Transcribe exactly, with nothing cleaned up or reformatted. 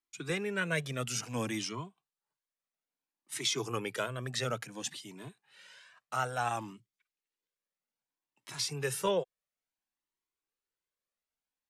Δεν είναι ανάγκη να τους γνωρίζω φυσιογνωμικά, να μην ξέρω ακριβώς ποιοι είναι, αλλά θα συνδεθώ